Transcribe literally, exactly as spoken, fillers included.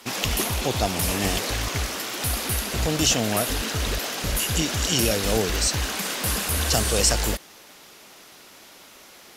ったもんでね、コンディションはいい、いいアユが多いです。ちゃんと餌食う